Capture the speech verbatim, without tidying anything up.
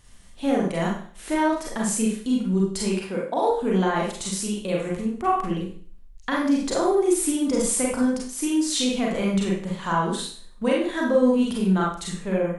Helga felt as if it would take her all her life to see everything properly, and it only seemed a second since she had entered the house when Havogi came up to her